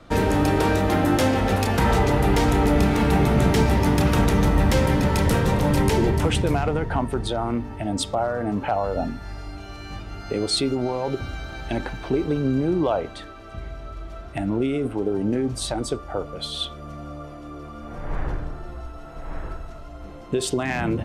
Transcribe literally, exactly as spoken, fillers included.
We will push them out of their comfort zone and inspire and empower them. They will see the world in a completely new light and leave with a renewed sense of purpose. This land